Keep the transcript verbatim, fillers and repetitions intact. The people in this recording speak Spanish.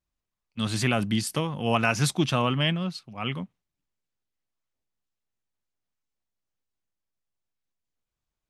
No sé si la has visto o la has escuchado al menos o algo.